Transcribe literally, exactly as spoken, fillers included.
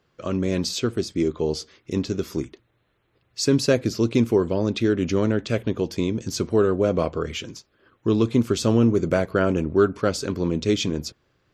unmanned surface vehicles into the fleet. CIMSEC is looking for a volunteer to join our technical team and support our web operations. We're looking for someone with a background in WordPress implementation and